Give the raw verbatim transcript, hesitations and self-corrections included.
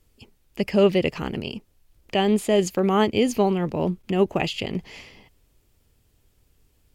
The COVID economy. Dunn says Vermont is vulnerable, no question.